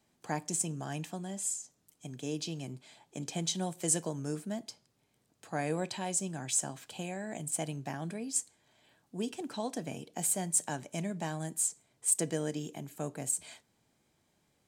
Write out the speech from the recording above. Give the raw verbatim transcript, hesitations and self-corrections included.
practicing mindfulness, engaging in intentional physical movement, prioritizing our self-care and setting boundaries, we can cultivate a sense of inner balance, stability, and focus